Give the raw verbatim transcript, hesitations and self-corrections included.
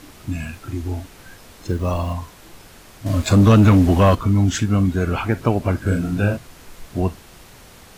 네, 그리고 제가 어, 전두환 정부가 금융실명제를 하겠다고 발표했는데 못